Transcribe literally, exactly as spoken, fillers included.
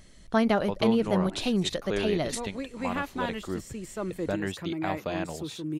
Find out if Although any of them were changed at the tailors. Well, we, we have managed group, to see some videos coming out on social media.